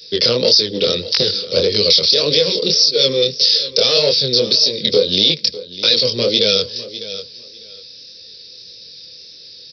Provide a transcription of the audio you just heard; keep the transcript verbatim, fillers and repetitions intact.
Wir kamen auch sehr gut an bei der Hörerschaft. Ja, und wir haben uns ähm, daraufhin so ein bisschen überlegt, einfach mal wieder